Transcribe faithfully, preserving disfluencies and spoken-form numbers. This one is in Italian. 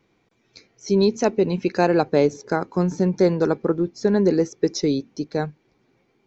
Si inizia a pianificare la pesca, consentendo la produzione delle specie ittiche.